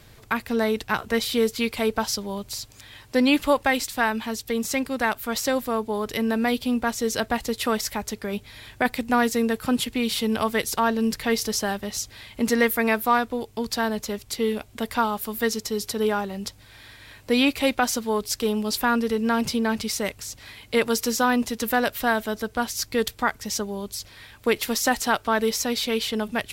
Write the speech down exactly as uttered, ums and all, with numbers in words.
accolade at this year's U K Bus Awards. The Newport-based firm has been singled out for a silver award in the Making Buses a Better Choice category, recognising the contribution of its island coaster service in delivering a viable alternative to the car for visitors to the island. The U K Bus Awards scheme was founded in nineteen ninety-six. It was designed to develop further the Bus Good Practice Awards, which were set up by the Association of Metropolitan